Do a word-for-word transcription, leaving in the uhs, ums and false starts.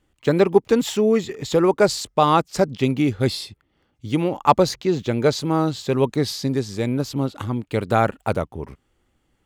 چنٛدرٛگُپتن سوٗزۍ سیٚلیٛوکسس پانژھ ہتھ جنٛگی ہسہِ، یِمو اپس کِس جنٛگس منٛز سیلیوکس سٕنٛدِس زینٛنس منٛز اَہم کِردار ادا کوٚر۔